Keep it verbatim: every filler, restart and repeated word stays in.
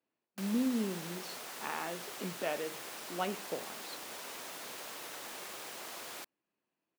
means as embedded life forms.